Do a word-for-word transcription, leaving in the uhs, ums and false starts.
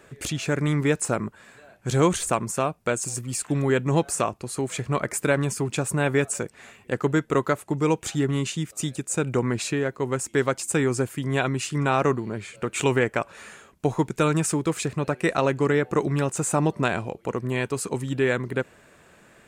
příšerným věcem. Řehoř samsa, pes z výzkumu jednoho psa, to jsou všechno extrémně současné věci. Jakoby pro Kafku bylo příjemnější vcítit se do myši jako ve zpěvačce Josefíně a myším národu, než do člověka. Pochopitelně jsou to všechno taky alegorie pro umělce samotného. Podobně je to s Ovidiem, kde